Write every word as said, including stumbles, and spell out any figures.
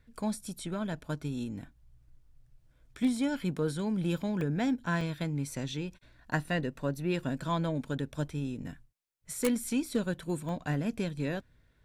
constituant la protéine. Plusieurs ribosomes liront le même A R N messager afin de produire un grand nombre de protéines. Celles-ci se retrouveront à l'intérieur